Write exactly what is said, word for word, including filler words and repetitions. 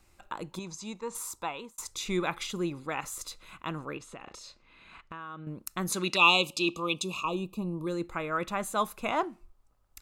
gives you the space to actually rest and reset. Um, and so we dive deeper into how you can really prioritize self-care